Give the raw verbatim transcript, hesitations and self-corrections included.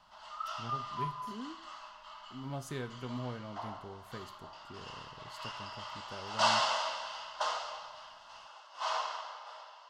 Vad roligt. Mm. Man ser, de har ju någonting på Facebook, eh, Stockholm Kattnytt där. Och de...